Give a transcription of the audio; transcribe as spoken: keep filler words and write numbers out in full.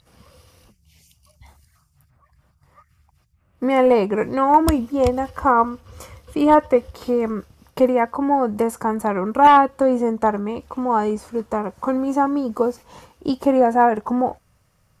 Me alegro. No, muy bien acá. Fíjate que quería como descansar un rato y sentarme como a disfrutar con mis amigos y quería saber cómo